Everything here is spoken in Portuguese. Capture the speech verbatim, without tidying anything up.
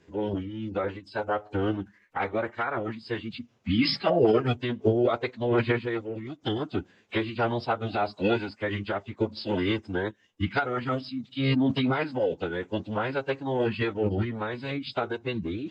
vão indo, a gente se adaptando. Agora, cara, hoje, se a gente pisca o olho, o tempo, a tecnologia já evoluiu tanto que a gente já não sabe usar as coisas, que a gente já fica obsoleto, né? E, cara, hoje eu sinto que não tem mais volta, né? Quanto mais a tecnologia evolui, mais a gente está dependente